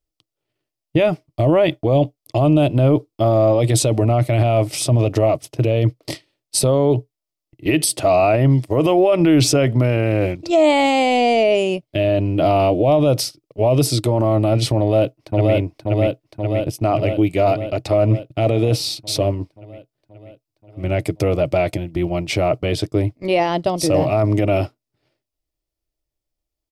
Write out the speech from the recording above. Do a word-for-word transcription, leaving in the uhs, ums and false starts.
Yeah. All right. Well, on that note, uh, like I said, we're not going to have some of the drops today. So it's time for the Wonder segment. Yay! And uh, while that's while this is going on, I just want to let I let mean, I let I let it's not like we got a ton out of this. So I'm, I mean, I could throw that back and it'd be one shot basically. Yeah, don't do so that. So I'm gonna.